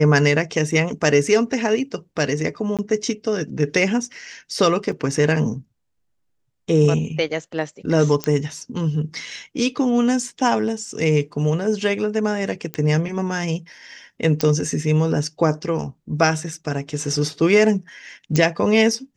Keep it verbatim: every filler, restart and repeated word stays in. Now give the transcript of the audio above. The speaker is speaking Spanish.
de manera que hacían, parecía un tejadito, parecía como un techito de, de tejas, solo que pues eran eh, Botellas plásticas. Las botellas. Uh-huh. Y con unas tablas, eh, como unas reglas de madera que tenía mi mamá ahí, entonces hicimos las cuatro bases para que se sostuvieran. Ya con eso,